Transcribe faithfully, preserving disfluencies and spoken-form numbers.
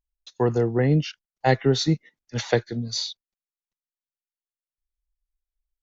for their range, accuracy, and effectiveness.